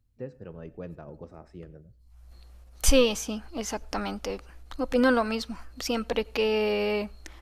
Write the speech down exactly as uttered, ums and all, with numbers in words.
pero me doy cuenta o cosas así, ¿entendés? Sí, sí, exactamente. Opino lo mismo. Siempre que